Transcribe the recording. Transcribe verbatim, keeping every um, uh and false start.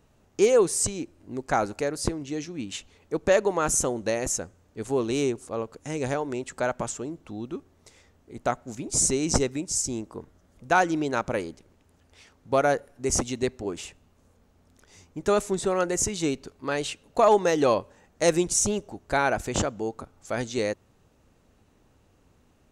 Eu, se, no caso, quero ser um dia juiz, eu pego uma ação dessa, eu vou ler, eu falo, é, realmente o cara passou em tudo, ele está com vinte e seis e é vinte e cinco, dá liminar para ele. Bora decidir depois. Então funciona desse jeito, mas qual é o melhor? É vinte e cinco? Cara, fecha a boca, faz dieta.